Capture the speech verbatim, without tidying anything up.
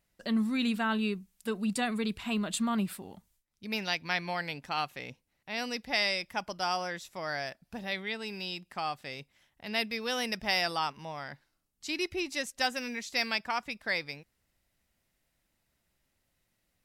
and really value that we don't really pay much money for. You mean like my morning coffee? I only pay a couple dollars for it, but I really need coffee, and I'd be willing to pay a lot more. G D P just doesn't understand my coffee craving.